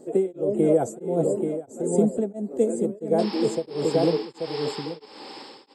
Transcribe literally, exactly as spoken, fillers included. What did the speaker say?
Lo que hacemos es que simplemente entregar ese reconocimiento